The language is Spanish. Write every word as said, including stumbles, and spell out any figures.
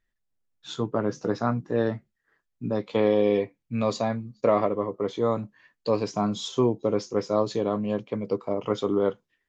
súper estresante, de que no saben trabajar bajo presión, todos están súper estresados y era a mí el que me tocaba resolver